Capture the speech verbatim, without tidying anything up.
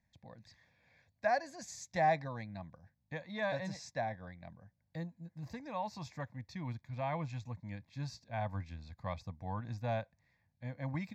sports. That is a staggering number. Yeah, yeah that's and, a staggering number. And the thing that also struck me too was because I was just looking at just averages across the board is that, and, and we